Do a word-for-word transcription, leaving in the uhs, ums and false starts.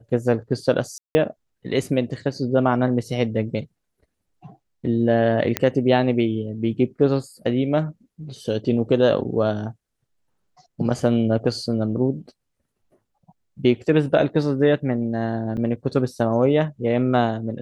كذا القصة الأساسية. الاسم انتخاسوس ده معناه المسيح الدجال. ال- الكاتب يعني بي بيجيب قصص قديمة للشياطين وكده و- ومثلا قصة النمرود، بيقتبس بقى القصص ديت من من الكتب السماوية، يا إما من